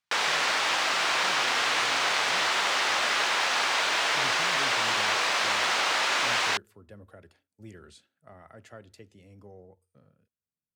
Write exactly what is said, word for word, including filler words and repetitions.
For Democratic leaders, uh, I tried to take the angle uh,